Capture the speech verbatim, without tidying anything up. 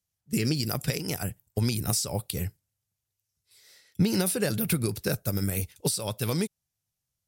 Det är mina pengar och mina saker. Mina föräldrar tog upp detta med mig och sa att det var mycket